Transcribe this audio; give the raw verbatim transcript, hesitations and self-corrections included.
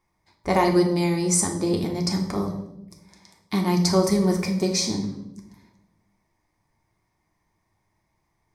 that I would marry someday in the temple. And I told him with conviction,